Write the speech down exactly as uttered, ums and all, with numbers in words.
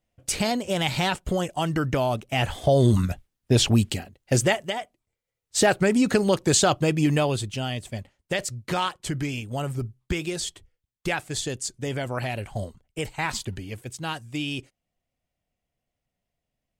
ten and a half point underdog at home this weekend. Has that, that, Seth, maybe you can look this up. Maybe you know as a Giants fan. That's got to be one of the biggest deficits they've ever had at home. It has to be. If it's not the